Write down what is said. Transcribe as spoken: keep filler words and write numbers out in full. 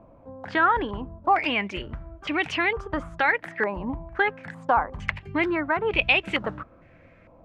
Johnny or Andy. To return to the start screen, click Start. When you're ready to exit the